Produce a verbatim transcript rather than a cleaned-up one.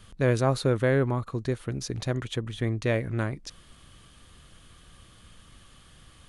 There is also a very remarkable difference in temperature between day and night.